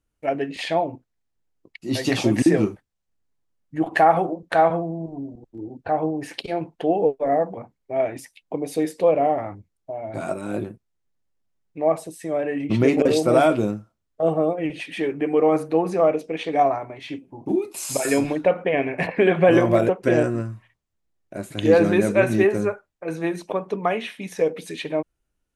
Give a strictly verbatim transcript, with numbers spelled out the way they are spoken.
estrada de chão, Isso aí o que tinha aconteceu? chovido? E o carro, o carro, o carro esquentou a água, ah, es- começou a estourar. Ah, Caralho. nossa senhora, a No gente meio da demorou umas, estrada? aham, a gente che- demorou umas doze horas para chegar lá, mas tipo, Putz. valeu muito a pena. Valeu Não, vale muito a a pena. pena. Essa Porque às região ali é vezes, às vezes, bonita. às vezes, quanto mais difícil é para você chegar